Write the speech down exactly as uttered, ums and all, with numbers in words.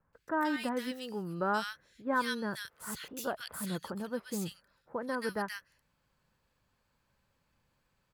ꯁ꯭ꯀꯥꯏꯗꯥꯏꯚꯤꯡꯒꯨꯝꯕ ꯌꯥꯝꯅ ꯁꯥꯊꯤꯕ ꯁꯥꯟꯅ ꯈꯣꯠꯅꯕꯁꯤꯡ ꯍꯣꯠꯅꯕꯗ